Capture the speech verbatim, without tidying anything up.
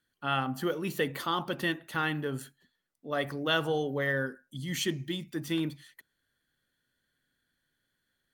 um, to at least a competent kind of like level where you should beat the teams.